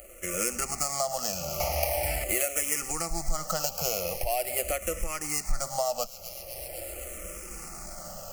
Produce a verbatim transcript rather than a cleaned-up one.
இன்று முதல் அமுலில். இலங்கையில் உணவுப் பொருட்களுக்கு பாரிய தட்டுப்பாடு ஏற்படும் ஆபத்து.